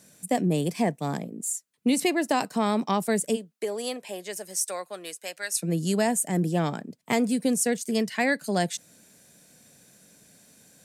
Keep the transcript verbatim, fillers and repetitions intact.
that made headlines. Newspapers dot com offers a billion pages of historical newspapers from the U S and beyond, and you can search the entire collection